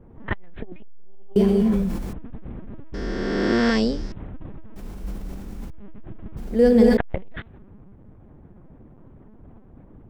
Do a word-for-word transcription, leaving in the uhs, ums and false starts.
อ่านหนังสือพิมพ์วันนี้ไหมเรื่องนั้น